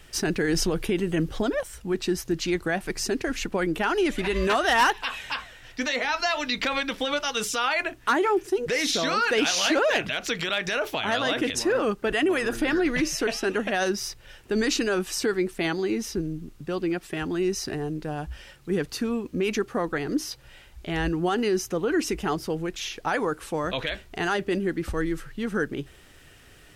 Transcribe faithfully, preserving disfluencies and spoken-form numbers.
Center is located in Plymouth, which is the geographic center of Sheboygan County, if you didn't know that. Do they have that when you come into Plymouth on the side? I don't think they so. Should. They I should. Like that. That's a good identifier. I, I like, like it, it too. But anyway, the Family Resource Center has the mission of serving families and building up families, and uh, we have two major programs. And one is the Literacy Council, which I work for. Okay. And I've been here before. You've you've heard me.